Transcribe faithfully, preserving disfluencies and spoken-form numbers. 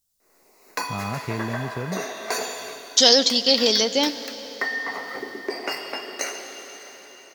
हाँ खेल लेंगे चल। चलो ठीक है, खेल लेते हैं।